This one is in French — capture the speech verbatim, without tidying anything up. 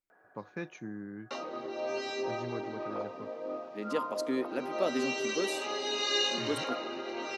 Parfait, tu dis-moi, dis-moi, tu veux dire quoi? J'allais dire parce que la plupart des gens qui bossent, ils bossent pour